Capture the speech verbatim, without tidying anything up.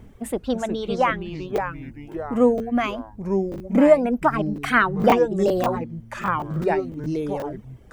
หนังสือพิมพ์วันนี้หรือยังรู้ไหมรู้เรื่องนั้นกลายเป็นข่าวใหญ่แล้วข่าวใหญ่แล้ว